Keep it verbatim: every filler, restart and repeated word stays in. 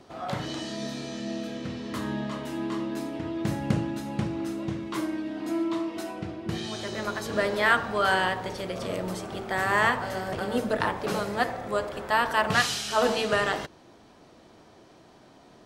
Terima kasih banyak buat D C D C musik kita. Uh, ini berarti banget buat kita karena kalau di Barat